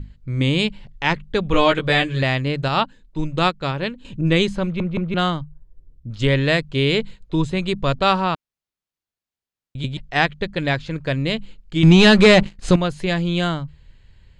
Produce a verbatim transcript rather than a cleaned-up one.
में act broadband लैने दा तुं'दा कारण नेईं समझनां जेल्लै के तुसें गी पता हा जे ऐक्ट कनैक्शन कन्नै किन्नियां गै समस्यां हियां।